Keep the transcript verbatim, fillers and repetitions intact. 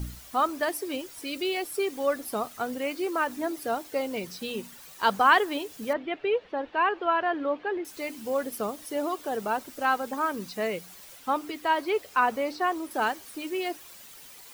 हम दसवीं C B S E बोर्डसँ अंग्रेजी माध्यमसँ कयने छी आ बारहवीं यद्यपि सरकार द्वारा लोकल स्टेट बोर्डसँ सेहो करबाक प्रावधान छै। हम पिताजीक आदेशानुसार सी बी एस